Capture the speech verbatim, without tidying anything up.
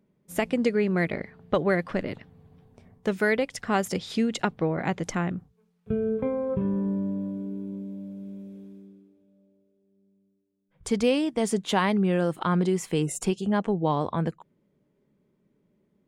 second-degree murder, but were acquitted. The verdict caused a huge uproar at the time. Today, there's a giant mural of Amadou's face taking up a wall on the